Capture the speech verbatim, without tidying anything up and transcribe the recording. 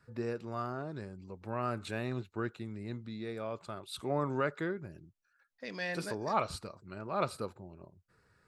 deadline and LeBron James breaking the N B A all-time scoring record and hey man, just that, a lot of stuff, man. A lot of stuff going on.